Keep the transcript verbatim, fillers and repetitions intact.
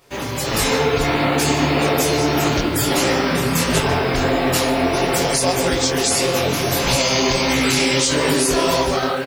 Soft features.